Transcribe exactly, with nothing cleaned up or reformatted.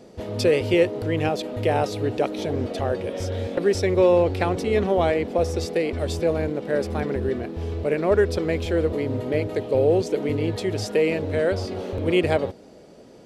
to hit greenhouse gas reduction targets. Every single county in Hawaii plus the state are still in the Paris Climate Agreement. But in order to make sure that we make the goals that we need to to stay in Paris, we need to have a